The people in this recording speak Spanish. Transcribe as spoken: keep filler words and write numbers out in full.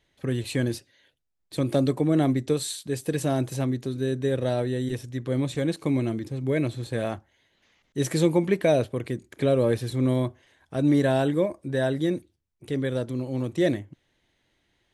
Proyecciones son tanto como en ámbitos de estresantes, ámbitos de, de rabia y ese tipo de emociones, como en ámbitos buenos. O sea, es que son complicadas porque, claro, a veces uno admira algo de alguien que en verdad uno, uno tiene.